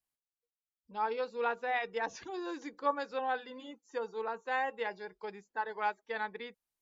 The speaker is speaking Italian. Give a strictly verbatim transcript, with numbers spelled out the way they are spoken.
No, io sulla sedia, scusa, siccome sono all'inizio, sulla sedia cerco di stare con la schiena dritta.